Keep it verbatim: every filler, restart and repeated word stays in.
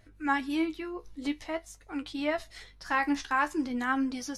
Mahilju, Lipezk und Kiew tragen Straßen den Namen dieses